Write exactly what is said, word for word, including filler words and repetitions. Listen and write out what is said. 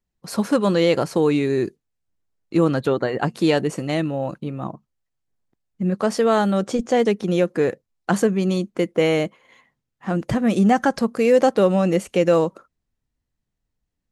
祖父母の家がそういうような状態で、空き家ですね、もう今は。で昔は、あの、ちっちゃい時によく遊びに行ってて、あの多分田舎特有だと思うんですけど、